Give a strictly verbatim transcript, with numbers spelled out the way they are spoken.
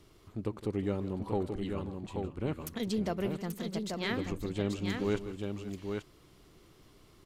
Doktor Joanną Hołb i Joanną Hołb. Dzień dobry, witam serdecznie. Dobrze powiedziałem, że nie było jeszcze.